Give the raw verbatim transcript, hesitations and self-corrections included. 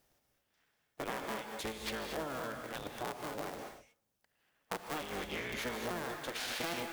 But I might teach your word in the proper way. I might use your word to shape